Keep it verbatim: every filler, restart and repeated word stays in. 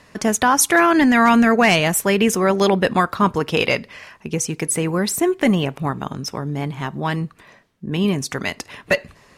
testosterone and they're on their way. Us ladies, we're a little bit more complicated. I guess you could say we're a symphony of hormones, where men have one main instrument. But